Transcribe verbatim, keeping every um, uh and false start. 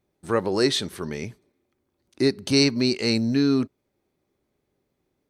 revelation for me. It gave me a new